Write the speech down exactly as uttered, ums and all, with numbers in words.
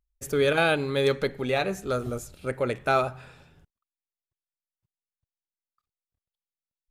estuvieran medio peculiares, las, las recolectaba.